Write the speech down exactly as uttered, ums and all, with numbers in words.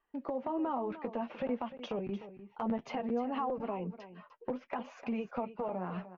Gofal mawr gyda phreifatrwydd a materion hawlfraint wrth gasglu corpora.